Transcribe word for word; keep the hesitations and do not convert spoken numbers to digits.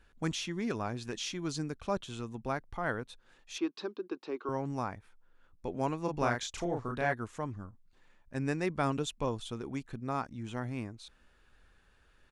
When she realized that she was in the clutches of the black pirates, she attempted to take her own life, but one of the blacks tore her dagger from her, and then they bound us both so that we could not use our hands.